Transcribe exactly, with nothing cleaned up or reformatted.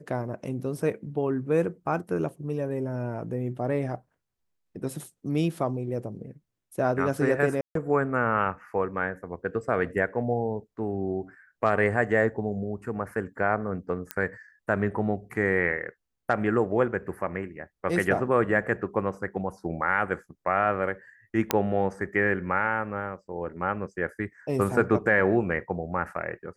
cercana, entonces volver parte de la familia de, la, de mi pareja, entonces mi familia también. O sea, Ah, sí, dígase, ya es tiene, es buena forma esa, porque tú sabes, ya como tu pareja ya es como mucho más cercano, entonces también como que también lo vuelve tu familia, porque yo supongo exacto, ya que tú conoces como su madre, su padre, y como si tiene hermanas o hermanos y así, entonces tú exacto. te unes como más a ellos.